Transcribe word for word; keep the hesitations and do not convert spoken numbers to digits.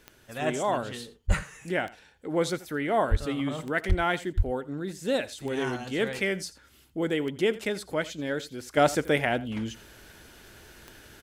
three R's. Yeah, it was the three R's. They uh-huh. used recognize, report, and resist, where yeah, they would give right. kids, where they would give kids questionnaires to discuss if they had used